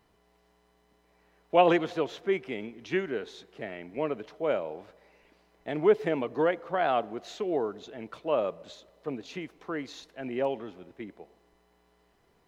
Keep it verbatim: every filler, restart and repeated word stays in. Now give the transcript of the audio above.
While he was still speaking, Judas came, one of the twelve, and with him a great crowd with swords and clubs from the chief priests and the elders of the people.